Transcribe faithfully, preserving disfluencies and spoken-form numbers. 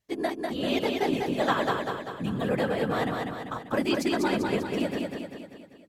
ഏതൊക്കെ രീതികളാണ് നിങ്ങളുടെ വരുമാനം അപ്രതീക്ഷിതമായി ഉയർത്തിയത്?